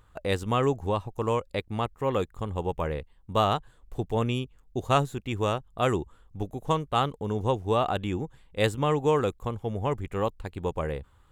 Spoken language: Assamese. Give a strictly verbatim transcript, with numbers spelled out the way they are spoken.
এজমা ৰোগ হোৱাসকলৰ একমাত্ৰ লক্ষণ হ'ব পাৰে, বা ফোঁপনি, উশাহ চুটি হোৱা, আৰু বুকুখন টান অনুভৱ হোৱা আদিও এজমা ৰোগৰ লক্ষণসমূহৰ ভিতৰত থাকিব পাৰে।